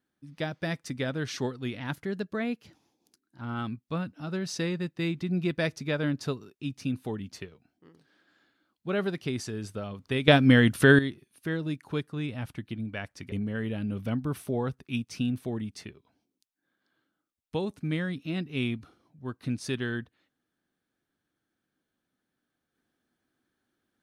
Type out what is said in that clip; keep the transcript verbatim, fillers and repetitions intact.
got back together shortly after the break, um, but others say that they didn't get back together until eighteen forty-two. Mm. Whatever the case is, though, they got married very fairly quickly after getting back together. They married on November fourth, eighteen forty-two. Both Mary and Abe were considered